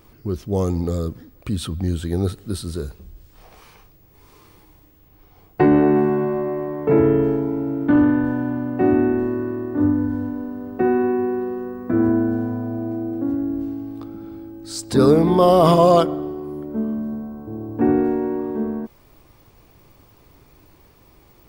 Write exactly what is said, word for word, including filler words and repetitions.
with one uh, piece of music, and this, this is it. Still in my heart,